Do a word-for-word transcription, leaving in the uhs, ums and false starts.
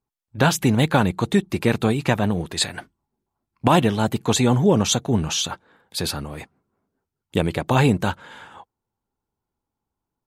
Dustin mekaanikko Tytti kertoi ikävän uutisen. Vaidelaatikkosi on huonossa kunnossa, se sanoi. Ja mikä pahinta,